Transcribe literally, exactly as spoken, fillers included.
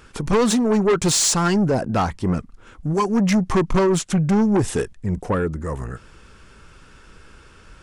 Supposing we were to sign that document, what would you propose to do with it? Inquired the governor.